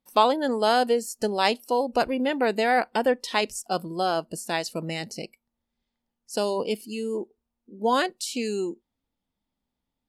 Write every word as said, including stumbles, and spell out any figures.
Falling in love is delightful, but remember, there are other types of love besides romantic. So if you want to